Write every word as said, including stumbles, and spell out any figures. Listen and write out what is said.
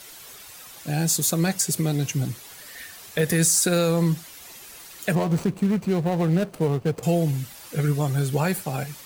Uh, so some access management. It is um, about the security of our network at home. Everyone has Wi-Fi.